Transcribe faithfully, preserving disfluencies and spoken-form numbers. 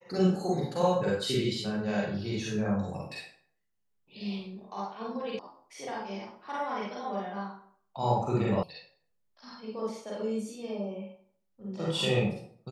끊고부터 며칠이 지났냐 이게 중요한 것 같아. 음 아 아무리 확실하게 하루 만에 끊어 버려라. 어 그게 맞아. 아 이거 진짜 의지의 문제다. 그치.